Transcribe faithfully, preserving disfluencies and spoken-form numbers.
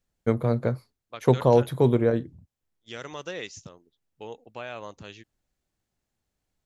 Bilmiyorum kanka. Bak Çok dört tane kaotik olur ya. yarımada ya İstanbul. O, o bayağı avantajlı.